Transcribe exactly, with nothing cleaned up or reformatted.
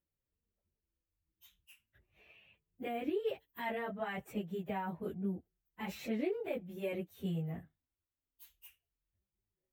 Ɗari a raba ta gida huɗu, ashirin da biyar kenan.